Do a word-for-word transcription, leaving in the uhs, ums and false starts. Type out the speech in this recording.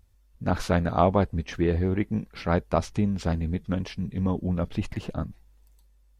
Nach seiner Arbeit mit Schwerhörigen schreit Dustin seine Mitmenschen immer unabsichtlich an.